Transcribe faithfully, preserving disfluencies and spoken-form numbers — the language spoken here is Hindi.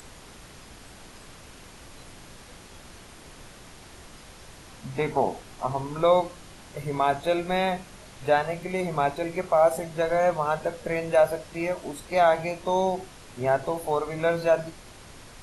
देखो, हम लोग हिमाचल में जाने के लिए हिमाचल के पास एक जगह है, वहां तक ट्रेन जा सकती है। उसके आगे तो या तो फोर व्हीलर जाती